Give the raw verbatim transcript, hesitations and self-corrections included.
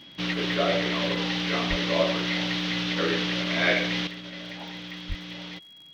This guy, you know, John McGoffrey, everything you can imagine.